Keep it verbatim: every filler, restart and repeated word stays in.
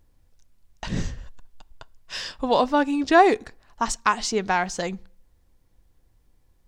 What a fucking joke. That's actually embarrassing.